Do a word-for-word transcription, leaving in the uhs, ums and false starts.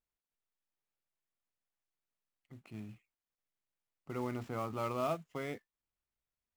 Ok. Pero bueno, Sebas, la verdad fue